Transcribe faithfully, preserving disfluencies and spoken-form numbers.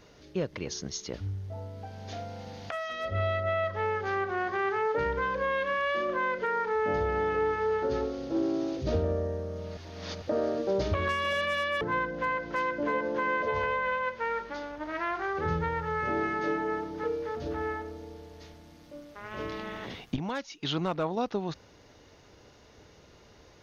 и окрестности. И мать, и жена Довлатова